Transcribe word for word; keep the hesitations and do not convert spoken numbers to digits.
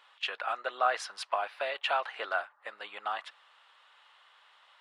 under license by Fairchild Hiller in the United